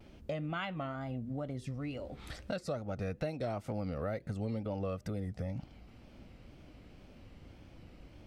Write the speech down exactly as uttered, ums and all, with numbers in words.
in my mind, what is real. Let's talk about that. Thank God for women, right? Because women gonna love through anything.